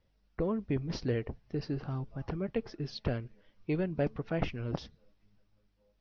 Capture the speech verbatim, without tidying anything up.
Don't be misled, this is how mathematics is done, even by professionals.